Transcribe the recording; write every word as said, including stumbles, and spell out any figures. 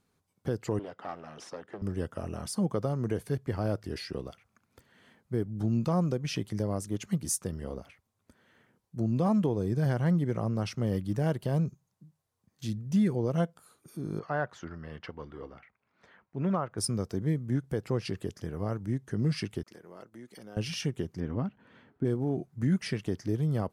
petrol yakarlarsa, kömür yakarlarsa o kadar müreffeh bir hayat yaşıyorlar. Ve bundan da bir şekilde vazgeçmek istemiyorlar. Bundan dolayı da herhangi bir anlaşmaya giderken ciddi olarak e, ayak sürmeye çabalıyorlar. Bunun arkasında tabii büyük petrol şirketleri var, büyük kömür şirketleri var, büyük enerji şirketleri var ve bu büyük şirketlerin yaptığı